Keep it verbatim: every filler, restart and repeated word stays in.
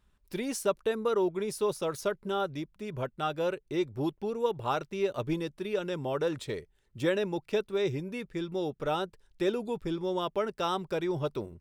ત્રીસ સપ્ટેમ્બર ઓગણીસસો સડસઠના દીપ્તિ ભટનાગર એક ભૂતપૂર્વ ભારતીય અભિનેત્રી અને મોડલ છે, જેણે મુખ્યત્વે હિન્દી ફિલ્મો ઉપરાંત તેલુગુ ફિલ્મોમાં પણ કામ કર્યું હતું.